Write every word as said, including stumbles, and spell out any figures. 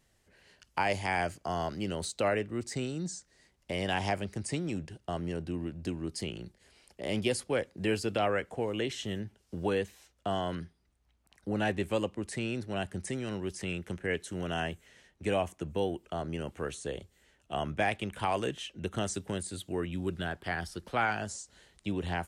I have, um, you know, started routines and I haven't continued, um, you know, do, do routine. And guess what? There's a direct correlation with um, when I develop routines, when I continue on a routine compared to when I get off the boat, um, you know, per se. Um, back in college, the consequences were you would not pass a class. You would have